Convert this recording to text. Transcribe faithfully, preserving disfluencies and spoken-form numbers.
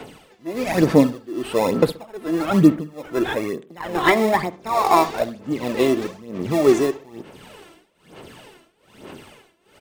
ما يعرفون بدي اوصل، بس بعرف انه عنده طموح بالحياه، لانه عنده هالطاقه. الدي ان اي اللبناني هو ذاته